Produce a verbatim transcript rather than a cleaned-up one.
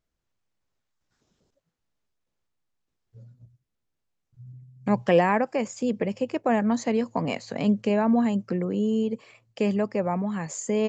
No, claro que sí, pero es que hay que ponernos serios con eso. ¿En qué vamos a incluir? ¿Qué es lo que vamos a hacer?